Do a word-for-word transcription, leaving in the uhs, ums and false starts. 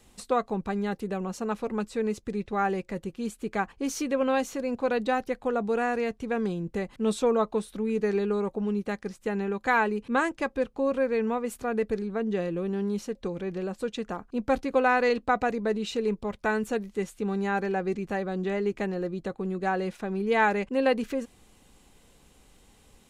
accompagnati da una sana formazione spirituale e catechistica, essi devono essere incoraggiati a collaborare attivamente, non solo a costruire le loro comunità cristiane locali, ma anche a percorrere nuove strade per il Vangelo in ogni settore della società. In particolare, il Papa ribadisce l'importanza di testimoniare la verità evangelica nella vita coniugale e familiare, nella difesa